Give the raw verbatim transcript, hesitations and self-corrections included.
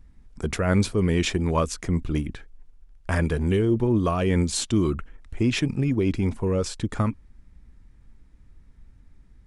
The transformation was complete, and a noble lion stood patiently waiting for us to come.